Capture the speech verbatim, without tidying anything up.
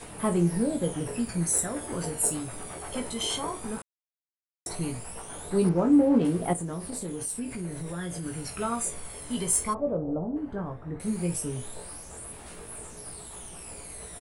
having heard that Lafitte himself was at sea, kept a sharp look at his head, when one morning, as an officer was sweeping the horizon with his glass, he discovered a long, dark-looking vessel.